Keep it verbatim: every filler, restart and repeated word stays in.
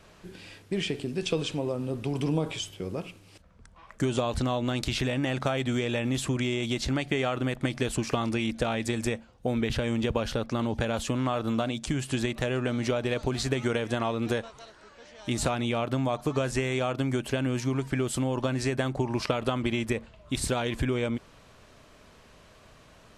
Bir şekilde çalışmalarını durdurmak istiyorlar. Gözaltına alınan kişilerin El-Kaide üyelerini Suriye'ye geçirmek ve yardım etmekle suçlandığı iddia edildi. on beş ay önce başlatılan operasyonun ardından iki üst düzey terörle mücadele polisi de görevden alındı. İnsani Yardım Vakfı Gazze'ye yardım götüren Özgürlük Filosu'nu organize eden kuruluşlardan biriydi. İsrail Filo'ya